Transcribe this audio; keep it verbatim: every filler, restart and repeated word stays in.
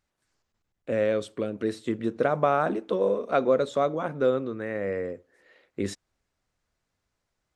É, os planos para esse tipo de trabalho, e tô agora só aguardando, né? Esse